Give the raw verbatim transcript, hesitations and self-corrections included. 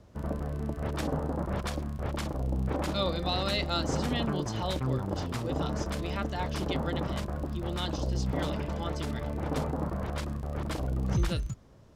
Oh, and by the way, uh, Scissorman will teleport with us. We have to actually get rid of him. He will not just disappear like a haunting ray. Seems that